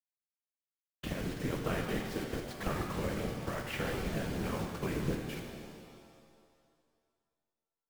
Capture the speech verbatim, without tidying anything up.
and the Atlanta exhibits conchoidal fracturing and no cleavage.